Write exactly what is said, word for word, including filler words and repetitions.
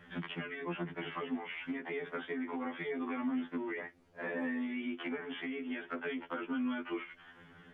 Συνολικώς αντιπεριφασμός, γιατί η έκταση δικογραφία για τον γραμμένο στη Βουλή. Ε, η κυβέρνηση ίδια στα τέλη του περασμένου έτους